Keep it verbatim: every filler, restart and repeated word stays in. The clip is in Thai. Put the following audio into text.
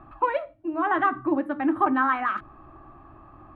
เฮ้ยมึงว่าระดับกูจะเป็นคนอะไรล่ะ